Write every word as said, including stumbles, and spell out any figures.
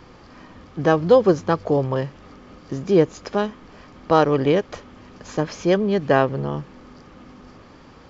Давно вы знакомы? С детства. Пару лет. Совсем недавно.